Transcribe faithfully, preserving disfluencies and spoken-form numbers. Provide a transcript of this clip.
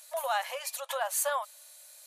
A reestruturação